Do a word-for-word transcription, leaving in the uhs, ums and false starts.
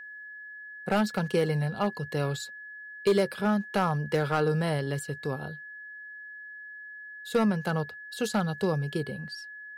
Ranskankielinen alkuteos Il est grand temps de rallumer les étoiles. Suomentanut Susanna Tuomi Giddings.